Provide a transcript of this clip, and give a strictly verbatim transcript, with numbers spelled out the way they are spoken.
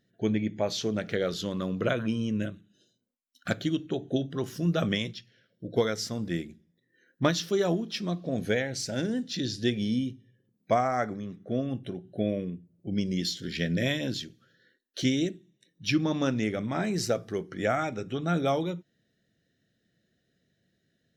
quando ele passou naquela zona umbralina. Aquilo tocou profundamente o coração dele. Mas foi a última conversa antes dele ir para o encontro com o ministro Genésio que, de uma maneira mais apropriada, Dona Laura